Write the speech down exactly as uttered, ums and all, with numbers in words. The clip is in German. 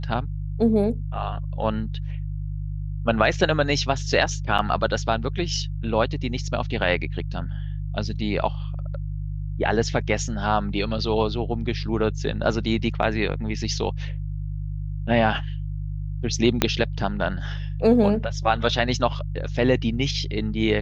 haben. Mhm. Äh, und man weiß dann immer nicht, was zuerst kam, aber das waren wirklich Leute, die nichts mehr auf die Reihe gekriegt haben. Also die auch, die alles vergessen haben, die immer so, so rumgeschludert sind. Also die, die quasi irgendwie sich so, naja, durchs Leben geschleppt haben dann. Mhm. Und das waren wahrscheinlich noch Fälle, die nicht in die